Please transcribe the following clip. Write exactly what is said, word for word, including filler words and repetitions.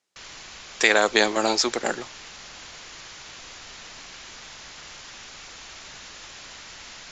terapia para superarlo.